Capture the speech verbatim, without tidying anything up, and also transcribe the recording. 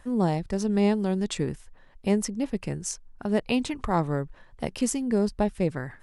In life does a man learn the truth and significance of that ancient proverb that kissing goes by favor.